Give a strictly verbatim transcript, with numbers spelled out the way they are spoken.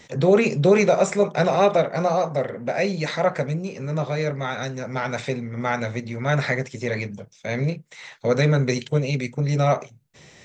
دوري دوري ده اصلا انا اقدر انا اقدر باي حركه مني ان انا اغير مع معنى فيلم، معنى فيديو، معنى حاجات كتيره جدا، فاهمني؟ هو دايما بيكون ايه، بيكون لينا راي.